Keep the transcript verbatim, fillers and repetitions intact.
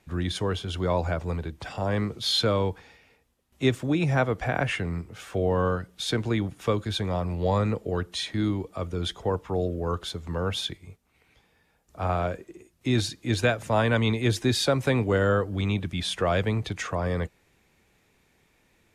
resources. We all have limited time. So if we have a passion for simply focusing on one or two of those corporal works of mercy, uh, is is that fine? I mean, is this something where we need to be striving to try and